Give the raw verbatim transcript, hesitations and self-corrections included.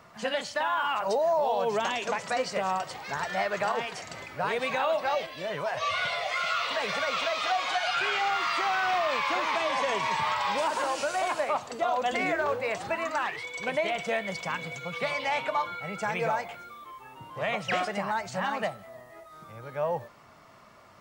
To the start. Oh, all right, back to the start. Right, there we go. Right, right here we go. go. Yeah, you were. To me, to me, to me, to me, to me. three oh two. Two spaces. What? I don't believe it. I don't oh, believe dear, it. oh, dear. Spinning lights. It's their turn this time. Get in there, come on. Anytime you go. like. Where's this spinning lights now, then? Here we go.